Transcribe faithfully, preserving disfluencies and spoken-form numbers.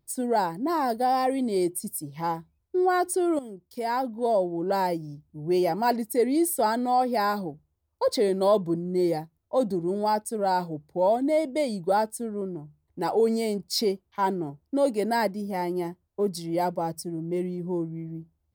tụrụ a na-agagharị n'etiti ha. Nwa atụrụ nke agụ owulu a yi uwe ya malitere iso anụ ọhịa ahụ. O chere na ọ bụ nne ya. O duru nwa atụrụ ahụ pụọ n'ebe igwe atụrụ nọ na onye nche ha nọ. N'oge na-adịghị anya, o jiri ya bụ atụrụ mere ihe oriri.